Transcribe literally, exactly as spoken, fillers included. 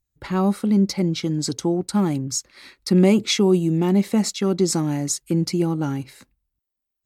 powerful intentions at all times to make sure you manifest your desires into your life.